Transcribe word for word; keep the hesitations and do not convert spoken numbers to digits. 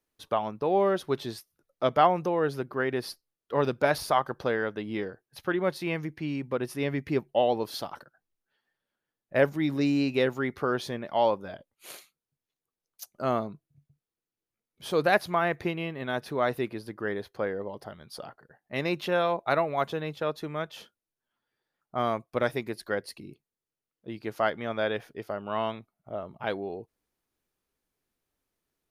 Ballon d'Ors, which is a Ballon d'Or is the greatest or the best soccer player of the year. It's pretty much the M V P, but it's the M V P of all of soccer. Every league, every person, all of that. Um, so that's my opinion, and that's who I think is the greatest player of all time in soccer. N H L, I don't watch N H L too much, um, but I think it's Gretzky. You can fight me on that if, if I'm wrong. Um, I will